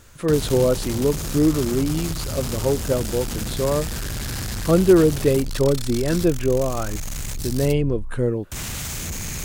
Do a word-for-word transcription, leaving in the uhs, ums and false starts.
for his horse, he looked through the leaves of the hotel book and saw under a date towards the end of July the name of Colonel